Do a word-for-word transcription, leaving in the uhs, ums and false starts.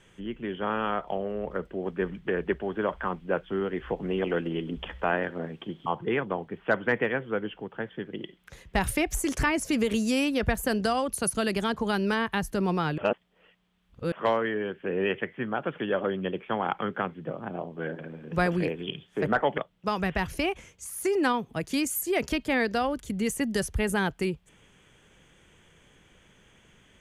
que les gens ont pour dé- déposer leur candidature et fournir là, les, les critères qu'ils remplissent. Donc, si ça vous intéresse, vous avez jusqu'au treize février. Parfait. Puis si le treize février, il n'y a personne d'autre, ce sera le grand couronnement à ce moment-là. Ce sera, euh, c'est, effectivement, parce qu'il y aura une élection à un candidat. Alors, euh, ben oui. c'est, c'est ma complète. Bon, ben parfait. Sinon, OK, s'il y a quelqu'un d'autre qui décide de se présenter,